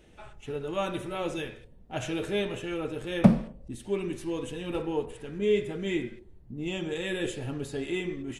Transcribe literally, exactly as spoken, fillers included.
של הדבר הנפלא הזה. אשריכם, אשר יולדתכם, תזכו למצוות, שנים רבות, שתמיד תמיד נהיה מאלה שהמסייעים